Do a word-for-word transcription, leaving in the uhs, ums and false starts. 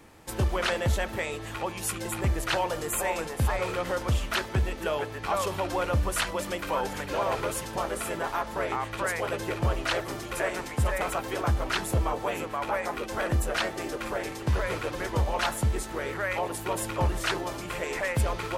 The women and champagne, all you see is niggas ballin' insane. I don't know her, but she drippin' it low. I'll show her what a pussy was made for. Lord have mercy upon a sinner, I pray. Just wanna get money every day. Sometimes I feel like I'm losing my way, like I'm the predator and they the prey. Look in the mirror, all I see is gray. All this flossy, all this you and behave. Tell me what